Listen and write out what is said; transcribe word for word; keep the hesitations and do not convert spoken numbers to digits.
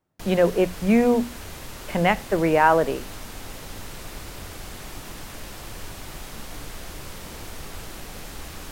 You know, if you connect the reality